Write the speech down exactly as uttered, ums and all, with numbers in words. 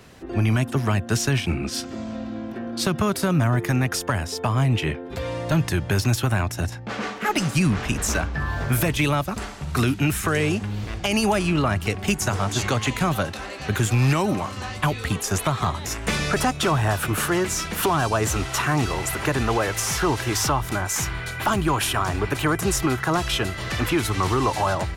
when you make the right decisions. So put American Express behind you. Don't do business without it. How do you pizza? Veggie lover? Gluten-free? Any way you like it, Pizza Hut has got you covered. Because no one out-pizzas the Hut. Protect your hair from frizz, flyaways and tangles that get in the way of silky softness. Find your shine with the Keratin Smooth Collection, infused with marula oil.